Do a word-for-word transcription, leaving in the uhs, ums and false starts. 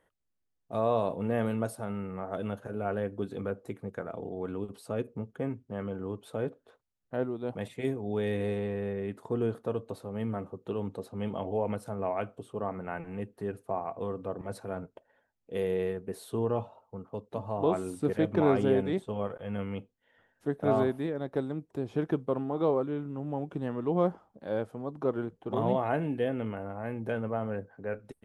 اه، ونعمل مثلا، نخلي عليها الجزء بقى التكنيكال او الويب سايت، ممكن نعمل الويب سايت. حلو ده. ماشي، ويدخلوا يختاروا التصاميم، هنحط لهم تصاميم، او هو مثلا لو عاجبه صورة من على النت يرفع اوردر مثلا آه، بالصورة ونحطها على بص، الجراب فكرة زي معين، دي صور انمي. فكرة زي اه، دي انا كلمت شركة برمجة وقالوا لي ان هم ممكن يعملوها آه، في متجر ما هو الكتروني. عندي انا ما انا عندي انا بعمل الحاجات دي.